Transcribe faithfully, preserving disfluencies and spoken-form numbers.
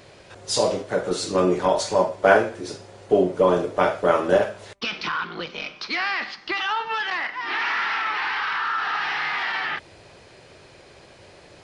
Sergeant Pepper's Lonely Hearts Club Band. There's a bald guy in the background there. Get on with it. Yes, get on with it.